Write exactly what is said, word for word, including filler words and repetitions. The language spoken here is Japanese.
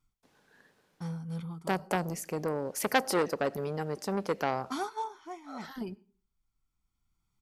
ああ、なるほど。だったんですけど、セカチュウとか言ってみんなめっちゃ見てた。ああ、はいはい。はい。